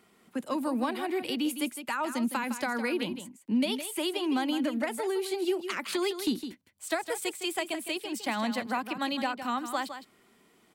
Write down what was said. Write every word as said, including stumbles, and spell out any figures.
With over one hundred eighty-six thousand five-star ratings. Make saving money the resolution you actually keep. Start the sixty second savings challenge at rocketmoney dot com slash